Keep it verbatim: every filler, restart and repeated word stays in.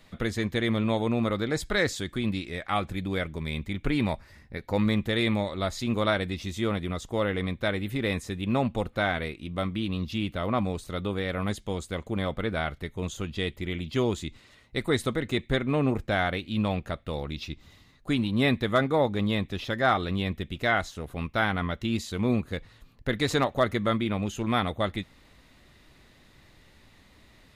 Presenteremo il nuovo numero dell'Espresso e quindi eh, altri due argomenti. Il primo, eh, commenteremo la singolare decisione di una scuola elementare di Firenze di non portare i bambini in gita a una mostra dove erano esposte alcune opere d'arte con soggetti religiosi, e questo perché per non urtare i non cattolici. Quindi niente Van Gogh, niente Chagall, niente Picasso, Fontana, Matisse, Munch, perché sennò qualche bambino musulmano, qualche